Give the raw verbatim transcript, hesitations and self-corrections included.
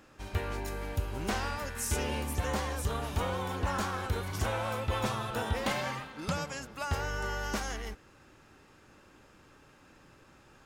Now it seems there's a whole lot of trouble ahead. Love is blind.